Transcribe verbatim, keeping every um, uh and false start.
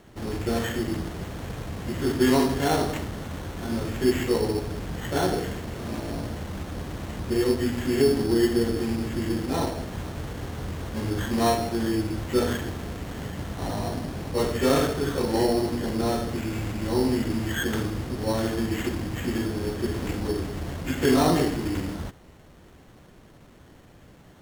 was actually, because they don't have an official status. Uh, they'll be treated the way they're being treated now. And it's not very just. Um, but justice alone cannot be the only reason why they should be treated in a different way. Economically,